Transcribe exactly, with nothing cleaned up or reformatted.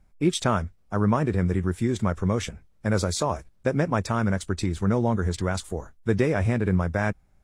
Each time, I reminded him that he'd refused my promotion, and as I saw it, that meant my time and expertise were no longer his to ask for. The day I handed in my badge,